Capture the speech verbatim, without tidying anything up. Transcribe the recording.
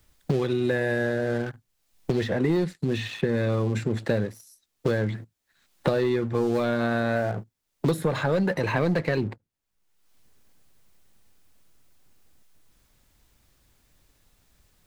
وال ومش أليف مش ومش مفترس وارد. طيب هو بُص هو الحيوان ده الحيوان ده كلب.